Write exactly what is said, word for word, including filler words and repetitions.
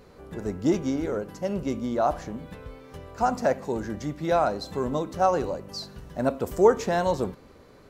With a GigE or a ten GigE option, contact closure G P Is for remote tally lights, and up to four channels of